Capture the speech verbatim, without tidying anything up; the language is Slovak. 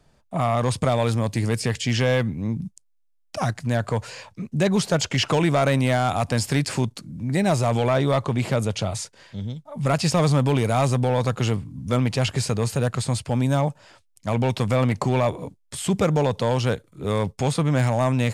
a rozprávali sme o tých veciach, čiže tak nejako degustačky, školy varenia a ten street food, kde nás zavolajú, ako vychádza čas. Mm-hmm. V Bratislave sme boli raz a bolo tak, že veľmi ťažké sa dostať, ako som spomínal, ale bolo to veľmi cool a super bolo to, že pôsobíme hlavne